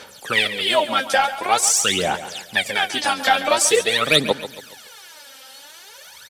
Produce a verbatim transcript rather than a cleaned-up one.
เพลงนี้ออกมาจากรัสเซียในขณะที่ทางการรัสเซียได้เร่ง